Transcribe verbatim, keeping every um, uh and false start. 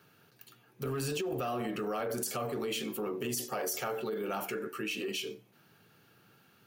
The residual value derives its calculation from a base price calculated after depreciation.